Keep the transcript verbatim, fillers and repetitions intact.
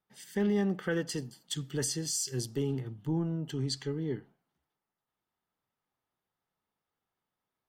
Fillion credited Du Plessis as being a boon to his career.